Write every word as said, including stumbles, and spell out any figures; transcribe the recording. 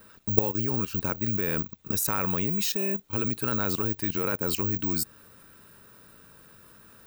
باقی عمرشون تبدیل به سرمایه میشه. حالا میتونن از راه تجارت، از راه دزدی